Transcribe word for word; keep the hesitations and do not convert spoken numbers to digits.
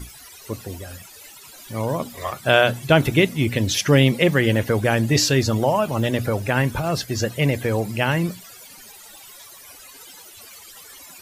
Would be game. All right. right. Uh, don't forget, you can stream every N F L game this season live on N F L Game Pass. Visit N F L Game